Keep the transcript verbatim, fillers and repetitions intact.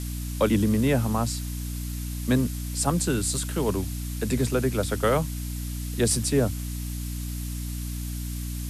og eliminere Hamas. Men samtidig så skriver du, at det kan slet ikke lade sig gøre. Jeg citerer,